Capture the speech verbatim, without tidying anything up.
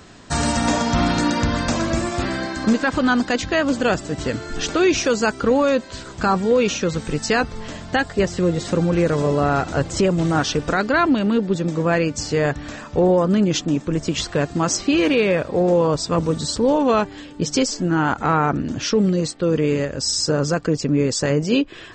У микрофона Анна Качкаева. Здравствуйте. Что еще закроют, кого еще запретят? Так я сегодня сформулировала тему нашей программы. Мы будем говорить о нынешней политической атмосфере, о свободе слова, естественно, о шумной истории с закрытием ю эс ай ди.